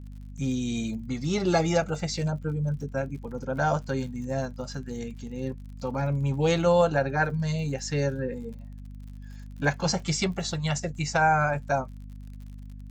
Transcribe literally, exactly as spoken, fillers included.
y vivir la vida profesional propiamente tal, y por otro lado estoy en la idea entonces de querer tomar mi vuelo, largarme y hacer eh, las cosas que siempre soñé hacer, quizá esta